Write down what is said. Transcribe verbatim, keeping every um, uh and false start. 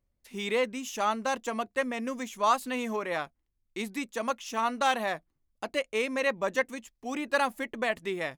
ਹੀਰੇ ਦੀ ਸ਼ਾਨਦਾਰ ਚਮਕ 'ਤੇ ਮੈਨੂੰ ਵਿਸ਼ਵਾਸ ਨਹੀਂ ਹੋ ਰਿਹਾ! ਇਸ ਦੀ ਚਮਕ ਸ਼ਾਨਦਾਰ ਹੈ ਅਤੇ ਇਹ ਮੇਰੇ ਬਜਟ ਵਿੱਚ ਪੂਰੀ ਤਰ੍ਹਾਂ ਫਿੱਟ ਬੈਠਦੀ ਹੈ।